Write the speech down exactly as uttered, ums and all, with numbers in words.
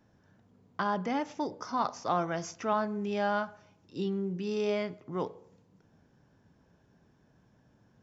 are there food courts or restaurant near Imbiah Road